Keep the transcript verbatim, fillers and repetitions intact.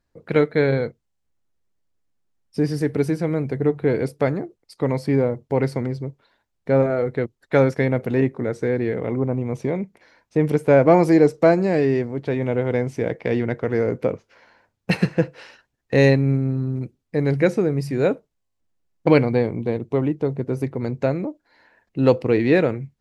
Creo que, sí, sí, sí, precisamente, creo que España es conocida por eso mismo. Cada, que, cada vez que hay una película, serie o alguna animación, siempre está, vamos a ir a España y mucha hay una referencia a que hay una corrida de toros. En, en el caso de mi ciudad, bueno, de- del pueblito que te estoy comentando, lo prohibieron.